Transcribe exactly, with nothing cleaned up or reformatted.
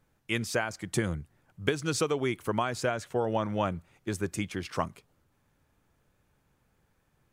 in Saskatoon. Business of the week for My Sask four one one is the Teacher's Trunk.